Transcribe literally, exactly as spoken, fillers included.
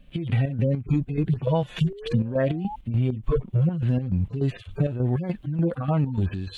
He'd had them two baby ball fixed and ready, and he'd put one of them in place for the right under our noses.